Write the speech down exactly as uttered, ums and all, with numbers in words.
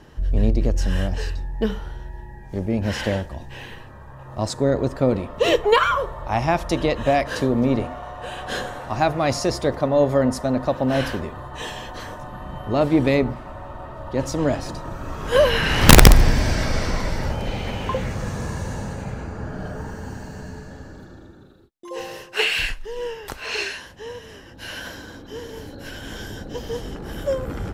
You need to get some rest. No. You're being hysterical. I'll square it with Cody. No! I have to get back to a meeting. I'll have my sister come over and spend a couple nights with you. Love you, babe. Get some rest.